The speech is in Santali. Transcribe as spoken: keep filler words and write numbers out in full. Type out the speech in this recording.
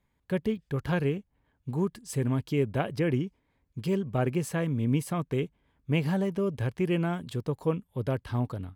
ᱠᱟᱹᱴᱤᱡ ᱴᱚᱴᱷᱟᱨᱮ ᱜᱩᱴ ᱥᱮᱨᱢᱟᱠᱤᱭᱟᱹ ᱫᱟᱜᱡᱟᱹᱲᱤ ᱜᱮᱞ ᱵᱟᱨᱜᱮᱥᱟᱭ ᱢᱤᱢᱤ ᱥᱟᱣᱛᱮ ᱢᱮᱜᱷᱟᱞᱚᱭ ᱫᱚ ᱫᱷᱟᱹᱨᱛᱤ ᱨᱮᱱᱟᱜ ᱡᱚᱛᱚᱠᱷᱚᱱ ᱚᱫᱟ ᱴᱷᱟᱣ ᱠᱟᱱᱟ ᱾